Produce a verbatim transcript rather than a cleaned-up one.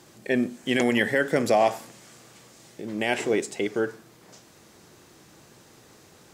And you know, when your hair comes off, naturally it's tapered.